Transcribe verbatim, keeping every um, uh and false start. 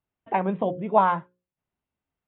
แต่งเป็นศพดีกว่า